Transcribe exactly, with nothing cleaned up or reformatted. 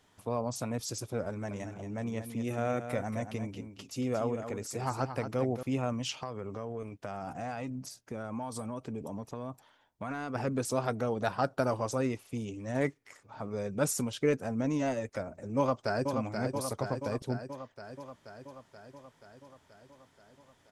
فهو مثلا نفسي اسافر المانيا. يعني المانيا فيها كاماكن ج- كتيره قوي كالسياحه، حتى الجو فيها مش حر، الجو انت قاعد ك- معظم الوقت بيبقى مطره. وانا بحب الصراحه الجو ده حتى لو هصيف فيه هناك. حب- بس مشكله المانيا ك- اللغه بتاعتهم، وهناك الثقافه بتاعتهم